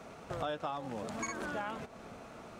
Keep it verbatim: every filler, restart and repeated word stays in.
اه يا طعمو.